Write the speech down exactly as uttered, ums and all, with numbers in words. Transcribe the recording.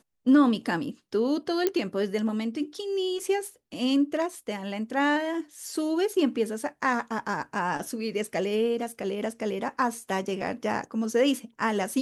No, mi Cami, tú todo el tiempo, desde el momento en que inicias, entras, te dan la entrada, subes y empiezas a, a- a- a- a subir escalera, escalera, escalera, hasta llegar ya, como se dice, a la